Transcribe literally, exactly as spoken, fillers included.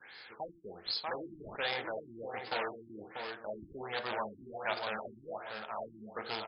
So I'm saying that we are excited to bring everyone to Castle because